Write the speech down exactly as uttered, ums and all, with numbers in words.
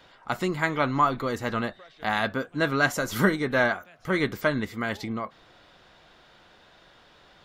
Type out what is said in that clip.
I think Hangland might have got his head on it, uh, but nevertheless, that's very good, uh, pretty good defending if you managed to knock